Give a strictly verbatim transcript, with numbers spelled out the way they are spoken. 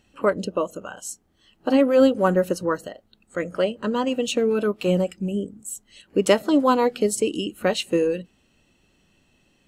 important to both of us. But I really wonder if it's worth it. Frankly, I'm not even sure what organic means. We definitely want our kids to eat fresh food.